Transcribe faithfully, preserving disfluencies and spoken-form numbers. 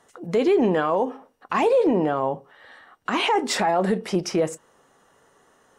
They didn't know. I didn't know. I had childhood P T S D.